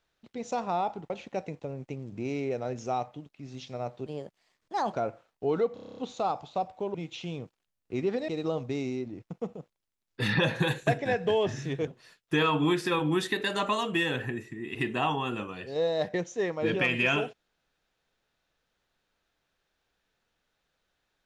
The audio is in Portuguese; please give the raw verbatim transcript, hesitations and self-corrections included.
Tem que pensar rápido, pode ficar tentando entender, analisar tudo que existe na natureza. Não, cara, olhou pro sapo, o sapo ficou bonitinho. Ele deveria querer lamber ele. Será que ele é doce? Tem alguns, tem alguns que até dá pra lamber e dá onda, mas É, eu sei, mas geralmente dependendo.